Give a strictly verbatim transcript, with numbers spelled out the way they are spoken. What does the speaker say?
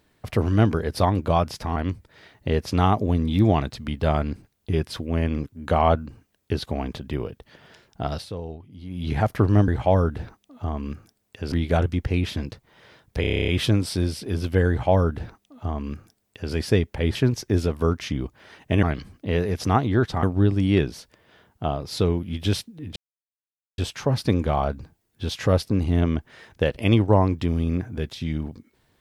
have to remember, it's on God's time. It's not when you want it to be done. It's when God is going to do it. Uh, so you, you have to remember hard, um, is you got to be patient. Patience is, is very hard. Um, as they say, patience is a virtue. And it, it's not your time. It really is. Uh, so you just, just trust in God, just trust in Him that any wrongdoing that you